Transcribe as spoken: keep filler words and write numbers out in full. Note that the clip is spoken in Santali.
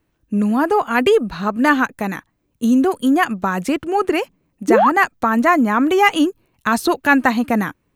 ᱱᱚᱶᱟ ᱫᱚ ᱟᱹᱰᱤ ᱵᱷᱟᱵᱱᱟᱣᱟᱜ ᱠᱟᱱᱟ ! ᱤᱧ ᱫᱚ ᱤᱧᱟᱹᱜ ᱵᱟᱡᱮᱴ ᱢᱩᱫᱽᱨᱮ ᱡᱟᱦᱟᱱᱟᱜ ᱯᱟᱸᱡᱟ ᱧᱟᱢ ᱨᱮᱭᱟᱜ ᱤᱧ ᱟᱥᱚᱜ ᱠᱟᱱ ᱛᱟᱦᱮᱸ ᱠᱟᱱᱟ ᱾